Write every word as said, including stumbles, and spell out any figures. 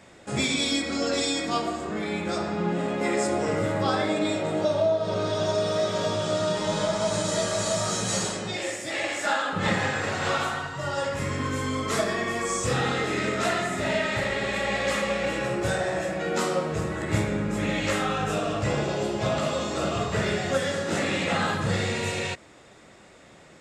We believe our freedom is worth fighting for. This is America, the U S A, the land of the free. We are the home of the brave. We are free.